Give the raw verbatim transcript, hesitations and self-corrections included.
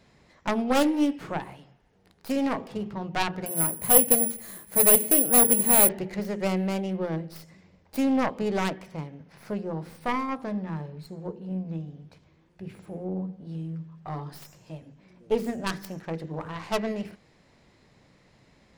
And when you pray, do not keep on babbling like pagans, for they think they'll be heard because of their many words. Do not be like them, for your Father knows what you need before you ask him. Isn't that incredible? Our Heavenly